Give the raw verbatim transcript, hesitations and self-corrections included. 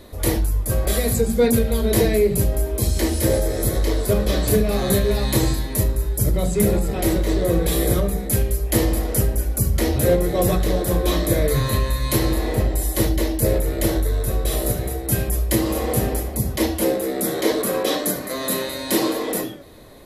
I get to spend another day. So I'm gonna chill out and relax. I gotta see the sights of children, you know. And then we go back home on Monday.